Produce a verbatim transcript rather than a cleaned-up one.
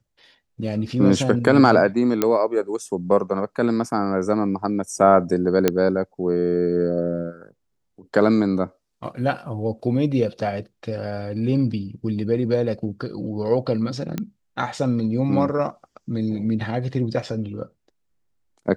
يعني في مش مثلا بتكلم على قديم اللي هو ابيض واسود برضه، انا بتكلم مثلا على زمن محمد سعد اللي بالي بالك و... والكلام من ده. آه، لا هو الكوميديا بتاعت آه، ليمبي واللي بالي بالك وك- وعوكل مثلا احسن مليون مم. مره من من حاجات كتير بتحصل دلوقتي.